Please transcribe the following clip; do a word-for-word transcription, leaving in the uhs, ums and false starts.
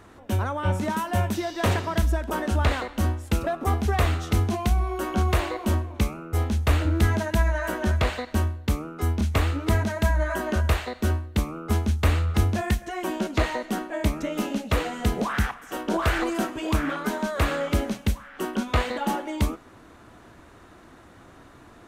And I want to see all the children check out themselves on this one now. Step up French. Na na na na na. Na na na na na. Earth angel, earth angel. What? Will you be mine, my darling?